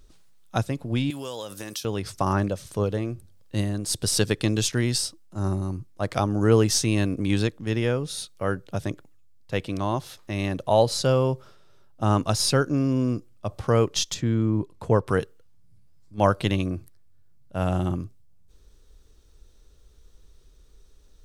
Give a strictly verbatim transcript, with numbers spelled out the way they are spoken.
I think we will eventually find a footing in specific industries. Um, like I'm really seeing music videos are, I think, taking off, and also um, a certain approach to corporate marketing. Um,